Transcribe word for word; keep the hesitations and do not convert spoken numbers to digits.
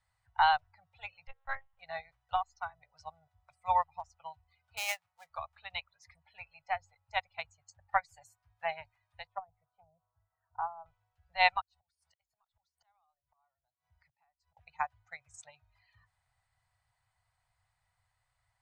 um, completely different. You know, last time it was on the floor of a hospital. Here we've got a clinic that's completely de- dedicated to the process they're, they're trying to achieve. Um, they're much more, it's a much more sterile environment compared to what we had previously.